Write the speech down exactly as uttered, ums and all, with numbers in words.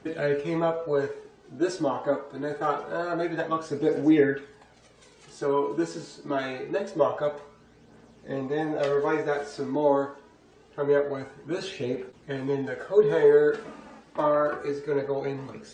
I came up with this mock-up and I thought, uh, maybe that looks a bit weird. So this is my next mock-up, and then I revised that some more, coming up with this shape, and then the coat hanger bar is going to go in like so.